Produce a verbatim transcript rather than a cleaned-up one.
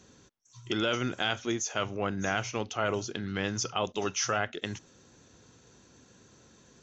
Eleven athletes have won national titles in men's outdoor track and